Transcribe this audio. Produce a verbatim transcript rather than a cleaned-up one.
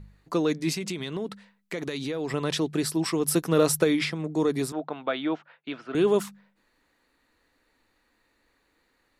Около десяти минут, когда я уже начал прислушиваться к нарастающим в городе звукам боев и взрывов,